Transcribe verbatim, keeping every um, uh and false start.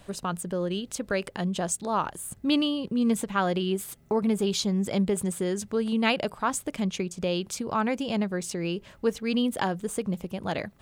responsibility to break unjust laws. Many municipalities, organizations, and businesses will unite across the country today to honor the anniversary with readings of the significant letter.